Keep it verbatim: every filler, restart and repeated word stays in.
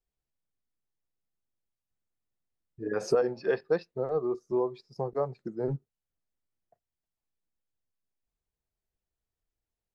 Ja, hast du eigentlich echt recht, ne? Das, so habe ich das noch gar nicht gesehen.